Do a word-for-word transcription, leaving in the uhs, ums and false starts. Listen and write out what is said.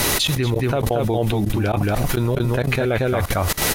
issu des monts Taban Bamboula, le nom de Takalaka.